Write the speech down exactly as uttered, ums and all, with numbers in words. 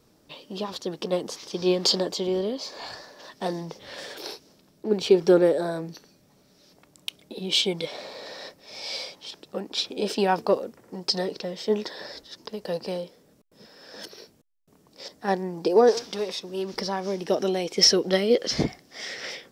you have to be connected to the internet to do this, and once you've done it, um, you should, once, if you have got internet connection, just click OK. And it won't do it for me because I've already got the latest update.